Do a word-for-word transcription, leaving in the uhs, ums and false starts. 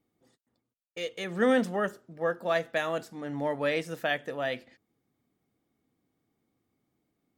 it, it ruins work work life balance in more ways. The fact that like